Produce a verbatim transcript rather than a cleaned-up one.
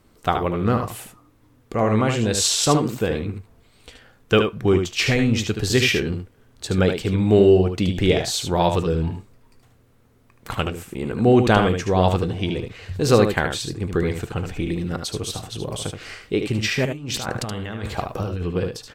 that one enough. But I would imagine there's something that would change the position to make him more D P S rather than kind of, you know, more damage rather than healing. There's other characters that you can bring in for kind of healing and that sort of stuff as well. So it can change that dynamic up a little bit.